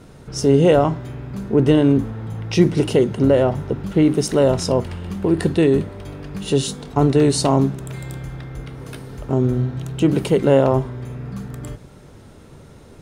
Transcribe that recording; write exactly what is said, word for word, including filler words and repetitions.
See here, we didn't duplicate the layer, the previous layer, so what we could do is just undo some, um, duplicate layer,